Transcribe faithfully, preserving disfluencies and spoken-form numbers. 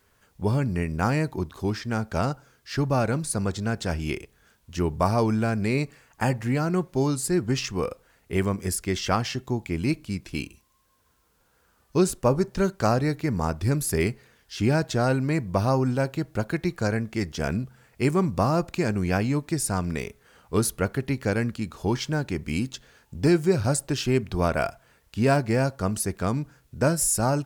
वह निर्णायक उद्घोषणा का शुभारंभ समझना चाहिए जो बहाउल्लाह ने एड्रियानोपोल से विश्व एवं इसके शासकों के लिए की थी। उस पवित्र कार्य के माध्यम से शिया चाल में बहाउल्लाह के प्रकटीकरण के जन्म एवं बाब के अनुयायियों के सामने उस प्रकटीकरण की घोषणा के बीच दिव्य हस्तक्षेप द्वारा किया गया कम से कम दस साल